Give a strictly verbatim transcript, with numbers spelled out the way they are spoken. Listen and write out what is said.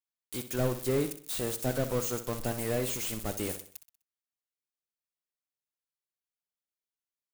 y Cloud Jade se destaca por su espontaneidad y su simpatía.